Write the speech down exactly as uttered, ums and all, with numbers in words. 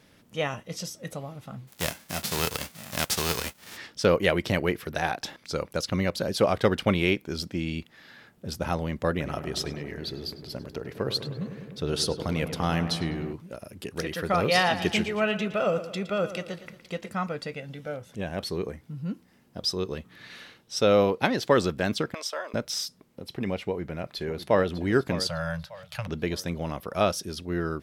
Yeah, it's just, it's a lot of fun. Yeah, absolutely. Yeah. Absolutely. So yeah, we can't wait for that. So that's coming up. So October twenty-eighth is the is the Halloween party, and obviously New Year's is December thirty-first. Mm-hmm. So there's still plenty of time to uh, get ready get for call. those. Yeah, if you think your... you want to do both, do both. Get the get the combo ticket and do both. Yeah, absolutely. Mm-hmm. Absolutely. So I mean, as far as events are concerned, that's that's pretty much what we've been up to. As far as we're concerned, kind of the biggest thing going on for us is we're